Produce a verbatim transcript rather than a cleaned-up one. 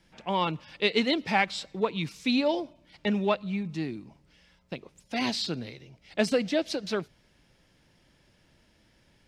on, it, it impacts what you feel and what you do. I think fascinating. As the Egyptians are